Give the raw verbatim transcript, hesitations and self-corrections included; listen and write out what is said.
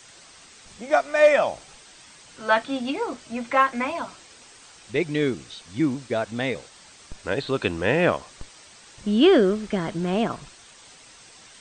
You got mail. Lucky you. You've got mail. Big news. You've got mail. Nice looking mail. You've got mail.